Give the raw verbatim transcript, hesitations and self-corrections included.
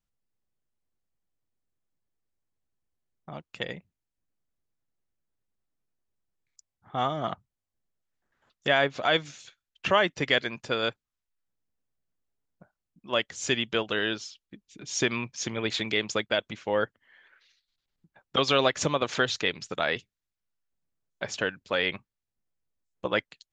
Okay. Huh. Yeah, I've I've tried to get into like city builders, sim simulation games like that before. Those are like some of the first games that I I started playing. But like